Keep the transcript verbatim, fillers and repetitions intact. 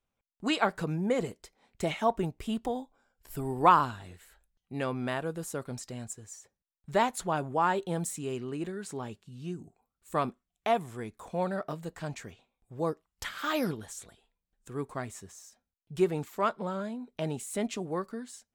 We are committed to helping people thrive, no matter the circumstances. That's why Y M C A leaders like you, from every corner of the country, work tirelessly through crisis, giving frontline and essential workers